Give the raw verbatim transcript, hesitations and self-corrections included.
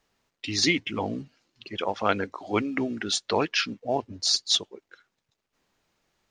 Die Siedlung geht auf eine Gründung des Deutschen Ordens zurück.